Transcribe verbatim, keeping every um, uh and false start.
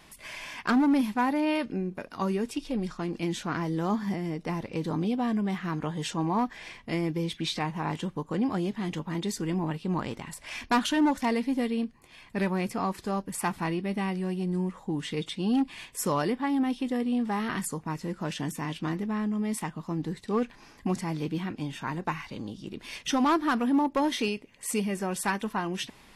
اما محور آیاتی که میخوایم انشاءالله در ادامه برنامه همراه شما بهش بیشتر توجه بکنیم آیه پنجاه و پنج سوره مبارکه مائده است. بخش‌های مختلفی داریم: روایت آفتاب، سفری به دریای نور، خوشه چین، سوال پیامکی داریم و از صحبت‌های کارشناس ارجمند برنامه سرکار خانم دکتر مطلبی هم انشاءالله بهره میگیریم. شما هم همراه ما باشید. سی هزار صد رو فراموش